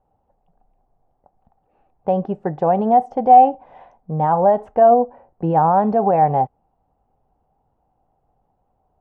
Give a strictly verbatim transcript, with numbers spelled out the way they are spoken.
Thank you for joining us today. Now let's go beyond awareness.